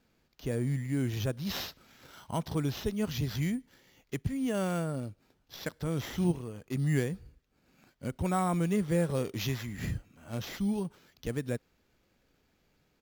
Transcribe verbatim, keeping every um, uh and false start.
qui a eu lieu jadis entre le Seigneur Jésus et puis un certain sourd et muet qu'on a amené vers Jésus. Un sourd qui avait de la